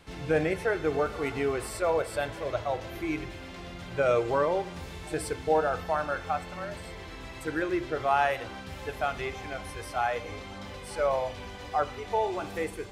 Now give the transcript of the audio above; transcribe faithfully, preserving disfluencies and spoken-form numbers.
The nature of the work we do is so essential to help feed the world, to support our farmer customers, to really provide the foundation of society. So our people, when faced with